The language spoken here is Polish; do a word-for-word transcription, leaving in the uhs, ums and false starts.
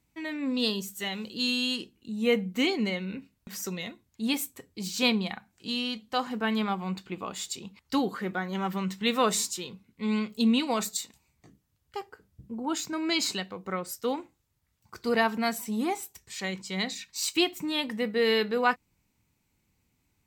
miejscem i jedynym w sumie jest Ziemia. I to chyba nie ma wątpliwości. Tu chyba nie ma wątpliwości. I miłość, tak głośno myślę po prostu, która w nas jest przecież, świetnie gdyby była